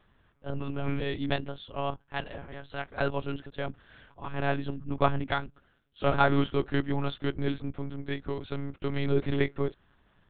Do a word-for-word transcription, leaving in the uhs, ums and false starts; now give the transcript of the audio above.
Jeg havde møde med ham i mandags, og han, jeg har sagt alle vores ønsker til ham, og han er ligesom, nu går han i gang. Så har vi husket at købe jonas skyrt nielsen punktum d k som domænet kan lægge på.